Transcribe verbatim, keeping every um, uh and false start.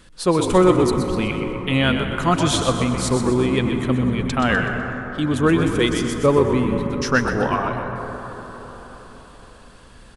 So his toilet was complete, and conscious of being soberly and becomingly attired, he was ready to face his fellow beings with a tranquil eye.